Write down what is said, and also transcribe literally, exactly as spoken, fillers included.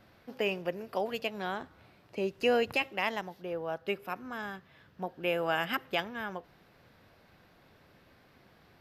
tiền vĩnh cửu đi chăng nữa thì chưa chắc đã là một điều tuyệt phẩm, một điều hấp dẫn. Một